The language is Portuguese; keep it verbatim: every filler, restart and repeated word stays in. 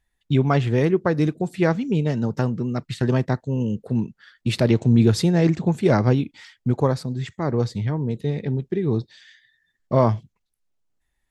E o mais velho, o pai dele confiava em mim, né? Não tá andando na pista ali, mas tá com, com estaria comigo assim, né? Ele confiava. Aí meu coração disparou, assim, realmente é, é muito perigoso. Ó,